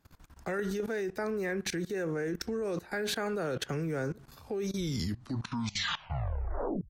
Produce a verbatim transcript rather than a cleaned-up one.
而一位当年职业为猪肉摊商的成员后亦已不知情。